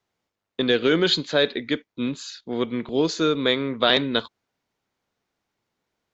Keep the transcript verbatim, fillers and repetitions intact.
In der römischen Zeit Ägyptens wurden große Mengen Wein nach